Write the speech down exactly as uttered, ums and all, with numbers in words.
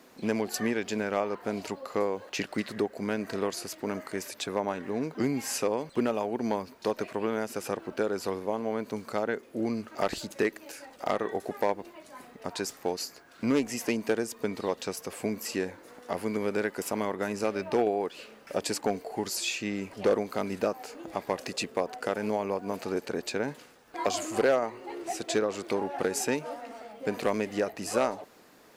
nemulțumire generală pentru că circuitul documentelor, să spunem că este ceva mai lung, însă, până la urmă, toate problemele astea s-ar putea rezolva în momentul în care un arhitect ar ocupa acest post. Nu există interes pentru această funcție, având în vedere că s-a mai organizat de două ori acest concurs și doar un candidat a participat, care nu a luat notă de trecere. Aș vrea să cer ajutorul presei pentru a mediatiza